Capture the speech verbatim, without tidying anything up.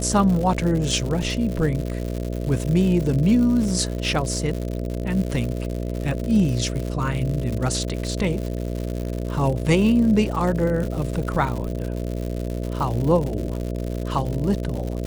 at some water's rushy brink, with me the muse shall sit and think, at ease reclined in rustic state, how vain the ardour of the crowd, how low, how little